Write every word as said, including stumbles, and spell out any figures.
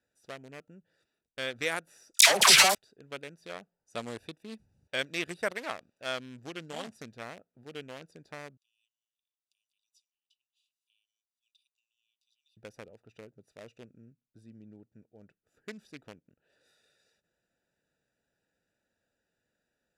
zwei Monaten. Äh, wer hat es auch geschafft in Valencia? Samuel Fitwi? Ähm, nee, Richard Ringer. Ähm, wurde neunzehnter Wurde neunzehnter Bestzeit aufgestellt mit zwei Stunden, sieben Minuten und fünf Sekunden.